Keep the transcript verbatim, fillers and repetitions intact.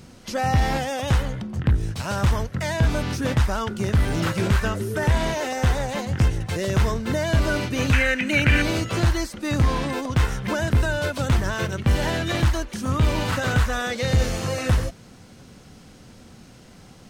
I won't ever trip out giving you the facts. There will never be any need to dispute whether or not I'm telling the truth, 'cause I am.